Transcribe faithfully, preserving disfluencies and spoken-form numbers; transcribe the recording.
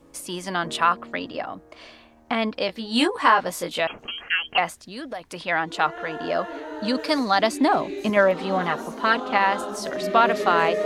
Season on Chalk Radio. And if you have a suggestion guest you'd like to hear on Chalk Radio, you can let us know in a review on Apple Podcasts or Spotify,